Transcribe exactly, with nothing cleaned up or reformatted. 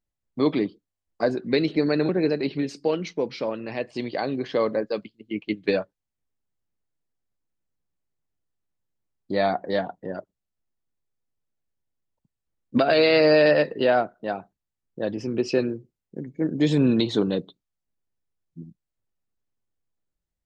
Wirklich. Also, wenn ich meine Mutter gesagt hätte, ich will SpongeBob schauen, dann hätte sie mich angeschaut, als ob ich nicht ihr Kind wäre. Ja, ja, ja. Weil, ja, ja. Ja, die sind ein bisschen, die sind nicht so nett.